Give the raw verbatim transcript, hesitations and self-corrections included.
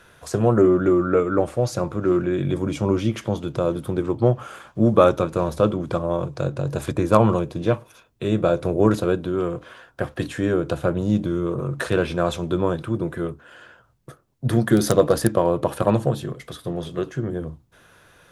Forcément, le, le- le- l'enfance, c'est un peu le- l'é- l'évolution logique, je pense, de ta, de ton développement, où bah, tu as, un stade où tu as, fait tes armes, j'ai envie de te dire, et bah, ton rôle, ça va être de euh, perpétuer euh, ta famille, de euh, créer la génération de demain et tout. Donc, euh, donc euh, ça va passer par, par faire un enfant aussi. Ouais. Je sais pas ce que tu en penses là-dessus, mais... euh,